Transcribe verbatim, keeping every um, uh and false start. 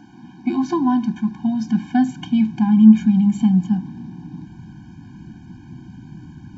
We also want to propose the first cave dining training center.